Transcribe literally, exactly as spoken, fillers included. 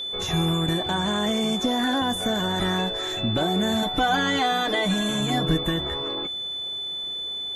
छोड़ आए जहाँ सारा, बना पाया नहीं अब तक।